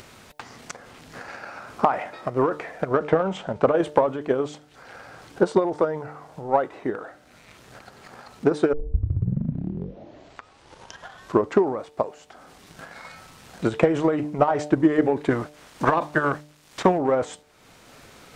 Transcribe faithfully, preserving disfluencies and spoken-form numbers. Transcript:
Hi, I'm Rick at Rick Turns, and today's project is this little thing right here. This is for a tool rest post. It's occasionally nice to be able to drop your tool rest